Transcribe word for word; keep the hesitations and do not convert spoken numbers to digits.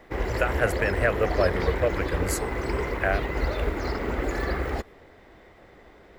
That has been held up by the Republicans. Uh,